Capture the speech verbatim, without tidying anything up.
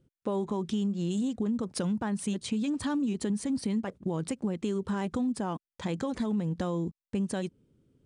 報告建議醫管局總辦事處應參與晉升選拔和職位調派工作，提高透明度，並在